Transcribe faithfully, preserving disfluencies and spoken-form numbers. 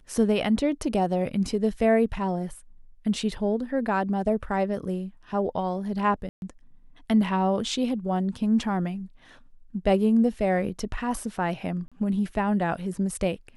So they entered together into the fairy palace, and she told her godmother privately how all had happened, and how she had won King Charming, begging the fairy to pacify him when he found out his mistake.